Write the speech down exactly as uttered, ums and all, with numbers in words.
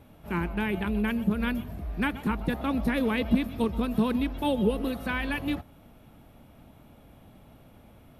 อาจได้ดังนั้นเพราะนั้นนักขับจะต้องใช้ไหวพริบกดคอนโทรลนิ้วโป้งหัวมือซ้ายและนิ้ว